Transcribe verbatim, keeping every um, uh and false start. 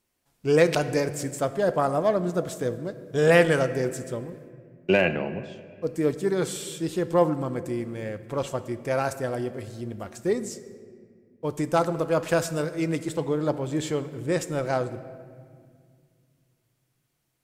Λένε τα dirt sheets, τα οποία επαναλαμβάνω, εμείς δεν τα πιστεύουμε. Λένε τα dirt sheets όμως. Λένε όμως. Ότι ο κύριος είχε πρόβλημα με την πρόσφατη τεράστια αλλαγή που έχει γίνει backstage. Ότι τα άτομα τα οποία πια είναι εκεί στο gorilla position δεν συνεργάζονται